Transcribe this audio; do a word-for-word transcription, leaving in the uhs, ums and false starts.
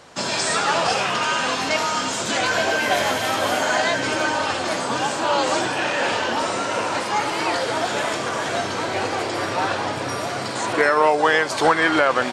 Darrell wins twenty eleven.